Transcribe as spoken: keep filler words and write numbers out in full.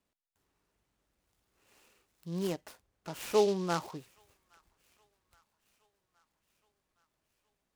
нет пошел на хуй